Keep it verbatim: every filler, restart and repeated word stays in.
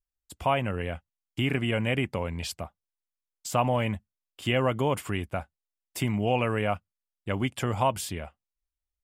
Spineria hirviön editoinnista, samoin Kiera Godfreytä, Tim Walleria ja Victor Hubsia.